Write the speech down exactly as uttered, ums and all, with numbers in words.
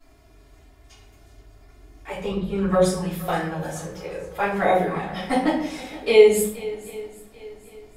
I think universally fun to listen to, fun for everyone, is, is, is, is, is